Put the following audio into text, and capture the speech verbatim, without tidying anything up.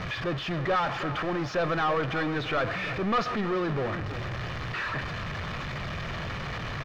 that you got for twenty-seven hours during this drive. It must be really boring.